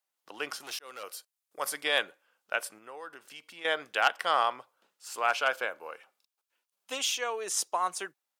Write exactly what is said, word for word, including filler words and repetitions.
The link's in the show notes. Once again, that's nordvpn.com slash ifanboy. This show is sponsored